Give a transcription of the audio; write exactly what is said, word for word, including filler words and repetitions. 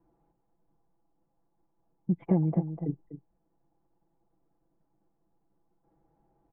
確かに、確かに。